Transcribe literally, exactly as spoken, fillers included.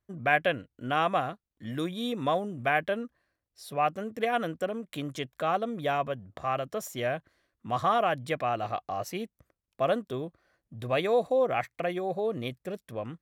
Batten नाम Louis Mountbatten स्वातन्त्र्यानन्तरं किञ्चित्कालं यावत् भारतस्य महाराज्यपालः आसीत्, परन्तु द्वयोः राष्ट्रयोः नेतृत्वं